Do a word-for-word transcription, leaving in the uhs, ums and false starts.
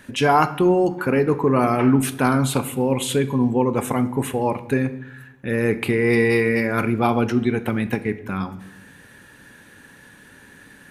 Viaggiato, credo con la Lufthansa, forse con un volo da Francoforte eh, che arrivava giù direttamente a Cape Town.